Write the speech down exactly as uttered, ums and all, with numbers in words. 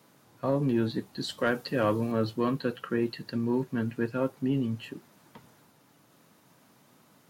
AllMusic described the album as one that created a movement without meaning to.